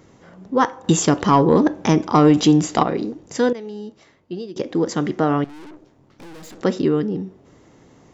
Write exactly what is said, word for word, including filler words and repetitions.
What is your power and origin story? So let me, you need to get two words from people around you and your superhero name.